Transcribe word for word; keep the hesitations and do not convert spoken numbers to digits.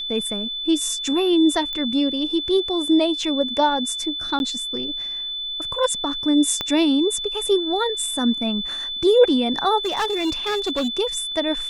they say. He strains after beauty. He peoples nature with gods too consciously. Of course Böcklin strains because he wants something, beauty and all the other intangible gifts that are